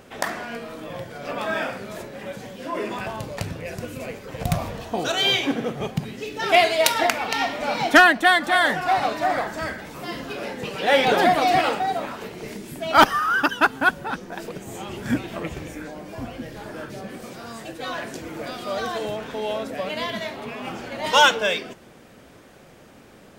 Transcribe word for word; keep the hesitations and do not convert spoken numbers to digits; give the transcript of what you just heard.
Turn, turn, turn. Turtle, turtle, turn. There you go. Turtle, turtle. Get out of there. Monte.